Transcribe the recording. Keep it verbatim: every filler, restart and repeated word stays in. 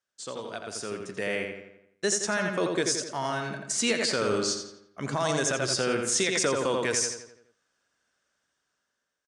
solo episode today, this time focused on C X Os. I'm calling this episode C X O Focus.